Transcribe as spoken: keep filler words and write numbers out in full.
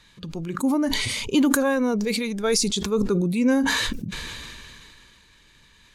публикуване и до края на две хиляди двадесет и четвърта година